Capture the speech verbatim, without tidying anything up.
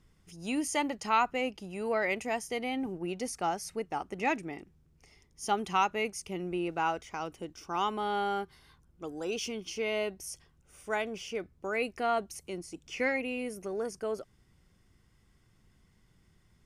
If you send a topic you are interested in, we discuss without the judgment. Some topics can be about childhood trauma, relationships, friendship breakups, insecurities, the list goes on.